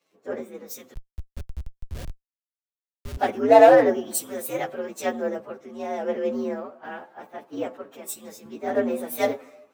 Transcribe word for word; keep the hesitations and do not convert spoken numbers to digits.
sectores de los centros. En particular ahora lo que quisimos hacer, aprovechando la oportunidad de haber venido a, a Tartía, porque así nos invitaron, es hacer